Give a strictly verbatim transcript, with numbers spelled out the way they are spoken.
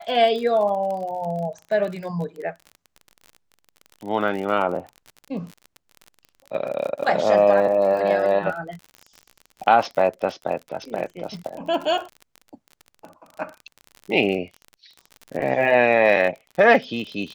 e io spero di non morire. Un animale. Mm. Uh, Poi scelta la categoria eh... animale. Aspetta, aspetta, aspetta, sì, sì. aspetta. Mi... Eh, eh, hi, hi,